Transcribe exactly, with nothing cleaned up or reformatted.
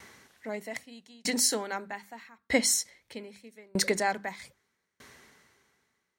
Roeddech chi gyd yn sôn am bethau hapus cyn i chi fynd gyda'r bechgyn.